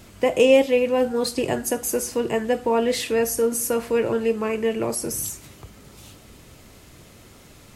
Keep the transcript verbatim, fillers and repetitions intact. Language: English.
The air raid was mostly unsuccessful and the Polish vessels suffered only minor losses.